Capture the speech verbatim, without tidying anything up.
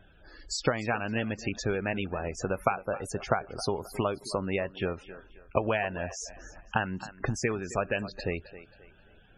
strange anonymity to him anyway. So the fact that it's a track that sort of floats on the edge of awareness and conceals its identity